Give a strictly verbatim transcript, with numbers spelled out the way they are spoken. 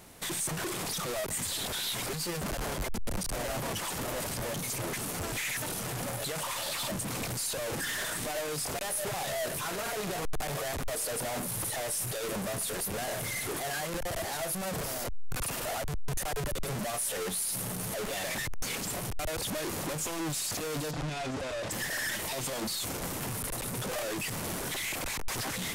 Yep. So, but it was, guess what? I'm not going to get my grandpa does not test Dave and Buster's met. And I know as my mom, I'm trying to Dave and Buster's again. That's my, my phone still doesn't have the uh, headphones plug.